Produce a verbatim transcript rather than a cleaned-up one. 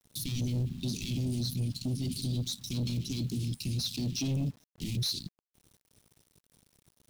Fannin is adding as Vancouver Canucks play-by-play broadcaster Jim Dobson.